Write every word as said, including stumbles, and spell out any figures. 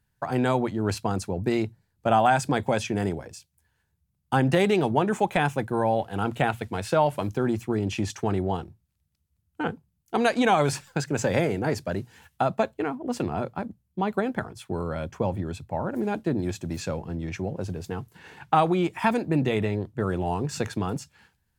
I know what your response will be, but I'll ask my question anyways. I'm dating a wonderful Catholic girl, and I'm Catholic myself. I'm thirty-three, and she's twenty-one. All right. I'm not, you know, I was, I was going to say, hey, nice, buddy. Uh, but, you know, listen, I, I, my grandparents were uh, twelve years apart. I mean, that didn't used to be so unusual as it is now. Uh, we haven't been dating very long, six months.